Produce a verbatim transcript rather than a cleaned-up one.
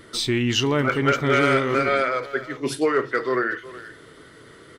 И желаем, конечно же... В таких условиях, в которых